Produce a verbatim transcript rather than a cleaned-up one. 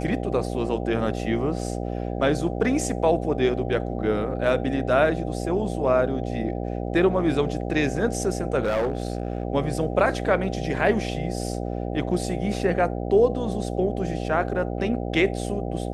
escrito das suas alternativas, mas o principal poder do Byakugan é a habilidade do seu usuário de ter uma visão de trezentos e sessenta graus, uma visão praticamente de raio-x, e conseguir enxergar todos os pontos de chakra Tenketsu do,